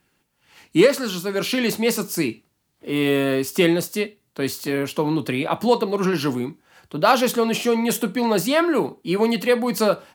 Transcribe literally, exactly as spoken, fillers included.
Если же совершились месяцы э, стельности, то есть э, что внутри, а плод обнаружили живым, то даже если он еще не ступил на землю, и его не требуется